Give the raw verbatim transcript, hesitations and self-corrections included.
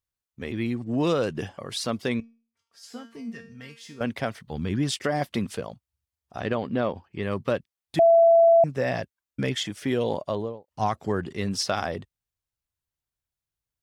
maybe wood or something, something that makes you uncomfortable. Maybe it's drafting film. I don't know, you know, but do that makes you feel a little awkward inside.